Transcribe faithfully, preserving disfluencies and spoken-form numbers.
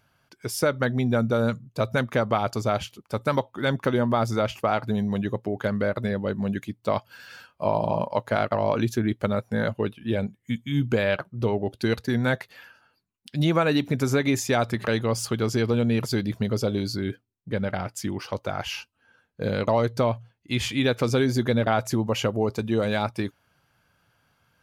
szebb meg minden, de tehát nem kell változást, tehát nem, nem kell olyan változást várni, mint mondjuk a Pókembernél, vagy mondjuk itt a, a, akár a Little Planetnél, hogy ilyen über dolgok történnek. Nyilván egyébként az egész játékra igaz, hogy azért nagyon érződik még az előző generációs hatás rajta, és illetve az előző generációban se volt egy olyan játék,